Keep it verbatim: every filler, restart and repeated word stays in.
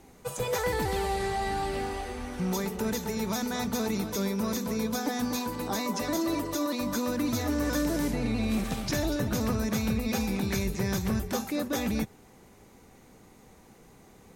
মই তোর দিবানা গরি তুই মোর দিবানি আই জানি তুই গোরিয়া রে চল গোরি ले যাব তোকে বাড়ি।